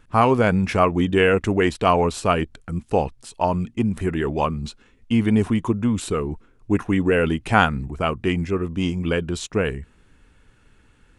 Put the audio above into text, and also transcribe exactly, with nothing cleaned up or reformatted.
How then shall we dare to waste our sight and thoughts on inferior ones, even if we could do so, which we rarely can, without danger of being led astray?